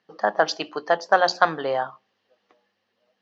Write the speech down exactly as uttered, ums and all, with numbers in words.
dels diputats de l'Assemblea.